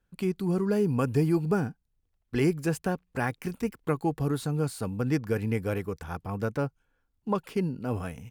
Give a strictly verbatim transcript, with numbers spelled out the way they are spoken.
केतुहरूलाई मध्ययुगमा plague जस्ता प्राकृतिक प्रकोपहरूसँग सम्बन्धित गरिने गरेको थाहा पाउँदा त म खिन्न भएँ।